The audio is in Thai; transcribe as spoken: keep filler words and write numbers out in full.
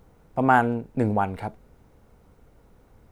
ประมาณหนึ่งวันครับ